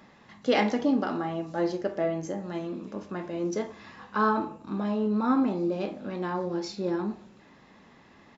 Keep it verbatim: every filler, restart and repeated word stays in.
Okay, I'm talking about my biological parents ah, my both my parents ah. Um, my mum and dad when I was young,